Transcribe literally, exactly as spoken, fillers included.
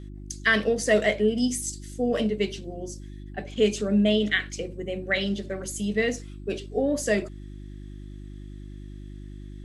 And also at least four individuals appear to remain active within range of the receivers, which also